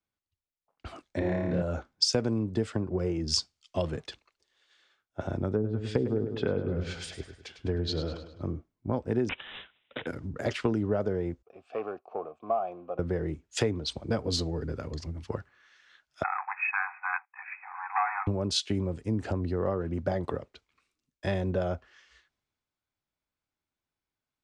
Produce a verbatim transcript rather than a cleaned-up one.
and uh, seven different ways of it. Uh, now, there's a favorite, uh, favorite, there's a, um, well, it is actually rather a, a favorite quote of mine, but a very famous one. That was the word that I was looking for. Uh, which says that if you rely on one stream of income, you're already bankrupt. And uh,